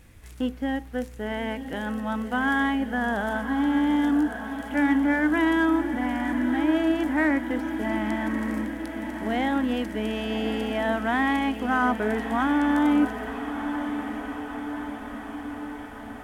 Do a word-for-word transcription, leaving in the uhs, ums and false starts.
He took the second one by the hand, turned her round and made her to stand. Will ye be a rank robber's wife?